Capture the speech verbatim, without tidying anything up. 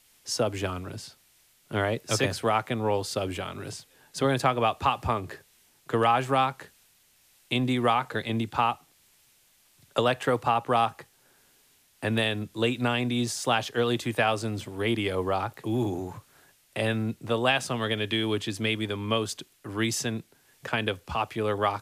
subgenres. All right? Okay. Six rock and roll subgenres. So we're going to talk about pop punk, garage rock, indie rock or indie pop, electro pop rock, and then late nineties slash early two thousands radio rock. Ooh. And the last one we're going to do, which is maybe the most recent kind of popular rock